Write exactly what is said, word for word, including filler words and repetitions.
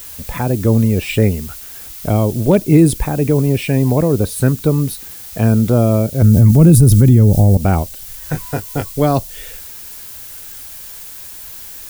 Patagonia shame. Uh, what is Patagonia shame? What are the symptoms? And, uh, and, and what is this video all about? Well,